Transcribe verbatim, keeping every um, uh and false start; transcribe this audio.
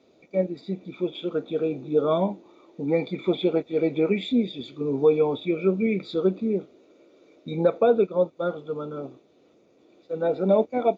Quelqu'un décide qu'il faut se retirer d'Iran, ou bien qu'il faut se retirer de Russie, c'est ce que nous voyons aussi aujourd'hui, il se retire. Il n'a pas de grande marge de manœuvre. Ça n'a aucun rapport.